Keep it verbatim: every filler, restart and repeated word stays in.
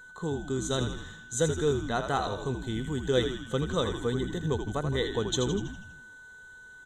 khu cư dân, dân cư đã tạo không khí vui tươi, phấn khởi với những tiết mục văn nghệ quần chúng.